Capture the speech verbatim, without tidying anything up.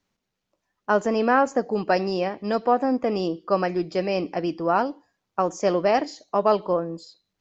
Els animals de companyia no poden tenir com allotjament habitual els celoberts o balcons.